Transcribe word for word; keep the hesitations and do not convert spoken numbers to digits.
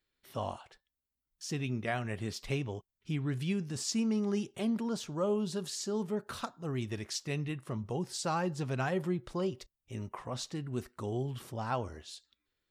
thought. Sitting down at his table, he reviewed the seemingly endless rows of silver cutlery that extended from both sides of an ivory plate encrusted with gold flowers.